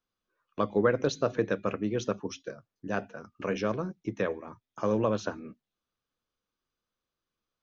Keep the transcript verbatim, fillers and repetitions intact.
La coberta està feta per bigues de fusta, llata, rajola i teula, a doble vessant.